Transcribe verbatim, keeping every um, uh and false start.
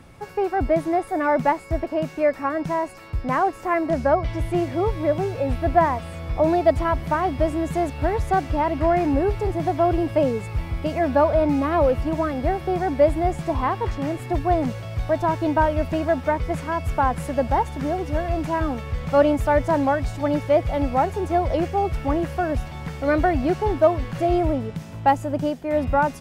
Our favorite business in our Best of the Cape Fear contest. Now it's time to vote to see who really is the best. Only the top five businesses per subcategory moved into the voting phase. Get your vote in now if you want your favorite business to have a chance to win. We're talking about your favorite breakfast hotspots to the best realtor in town. Voting starts on March twenty-fifth and runs until April twenty-first. Remember, you can vote daily. Best of the Cape Fear is brought to you